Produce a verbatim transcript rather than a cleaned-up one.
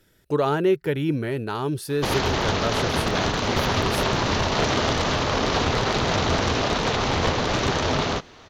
قرآن کریم میں نام سے ذکر کردہ شخصیات کی فہرست